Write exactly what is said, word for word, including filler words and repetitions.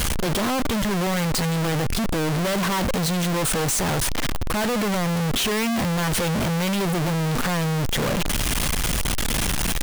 They galloped into Warrington, where the people, red-hot as usual for the South, crowded around them, cheering and laughing, and many of the women crying with joy.